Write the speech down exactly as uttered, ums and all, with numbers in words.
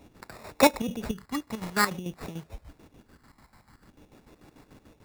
как вытащить пульт из задней части.